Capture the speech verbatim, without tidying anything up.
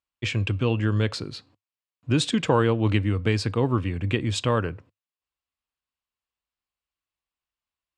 to build your mixes. This tutorial will give you a basic overview to get you started.